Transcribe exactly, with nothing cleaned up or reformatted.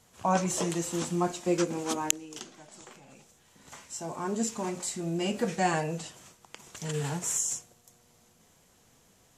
Obviously, this is much bigger than what I need, but that's okay. So I'm just going to make a bend in this.